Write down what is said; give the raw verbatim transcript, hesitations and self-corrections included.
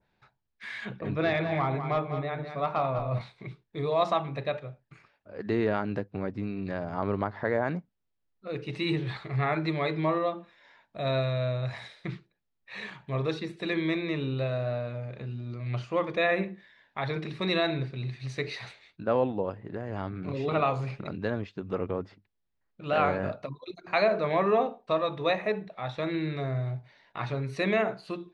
انت ربنا يعينهم على دماغهم يعني بصراحة. بيبقوا أصعب من الدكاترة. ليه عندك معيدين آه، عملوا معاك حاجة يعني؟ كتير. أنا عندي معيد مرة آه، مرضاش يستلم مني ال- المشروع بتاعي عشان تليفوني رن في ال- في السكشن. لا والله، لا يا عم، مش والله العظيم. عندنا مش للدرجة دي. لا عند- آه. طب اقول لك حاجه، ده مره طرد واحد عشان عشان سمع صوت